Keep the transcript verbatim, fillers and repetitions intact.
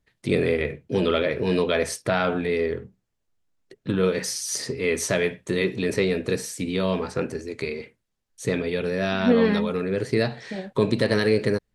tiene un hogar, un hogar estable, lo es, eh, sabe, te- le enseñan tres idiomas antes de que sea mayor de edad, va a una Ujú, buena universidad, sí. compite con alguien que